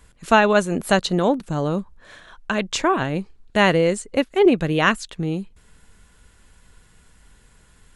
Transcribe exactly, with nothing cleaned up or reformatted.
If I wasn't such an old fellow, I'd try. That is, if anybody asked me.